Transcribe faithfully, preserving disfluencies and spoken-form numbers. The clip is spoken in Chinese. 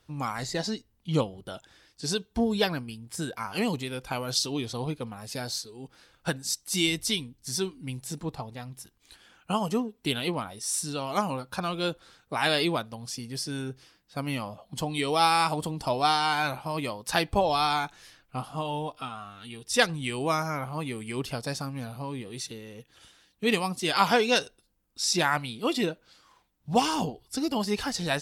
马来西亚是有的，只是不一样的名字啊。因为我觉得台湾食物有时候会跟马来西亚食物很接近，只是名字不同这样子。然后我就点了一碗来试哦，然后我看到一个来了一碗东西，就是上面有红葱油啊、红葱头啊，然后有菜脯啊，然后啊、呃、有酱油啊，然后有油条在上面，然后有一些有点忘记了啊，还有一个虾米。我觉得哇哦，这个东西看起来